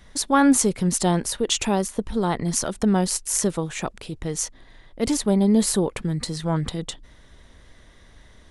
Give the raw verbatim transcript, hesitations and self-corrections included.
is one circumstance which tries the politeness of the most civil shopkeepers. It is when an assortment is wanted.